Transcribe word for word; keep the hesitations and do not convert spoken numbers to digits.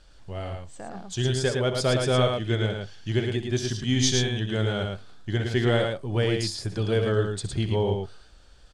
Wow. So, so you're gonna set websites up. You're gonna you're gonna get distribution. You're gonna you're gonna figure out ways to deliver to people